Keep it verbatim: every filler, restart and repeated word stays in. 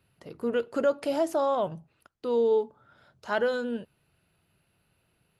네, 그, 그렇게 해서 또 다른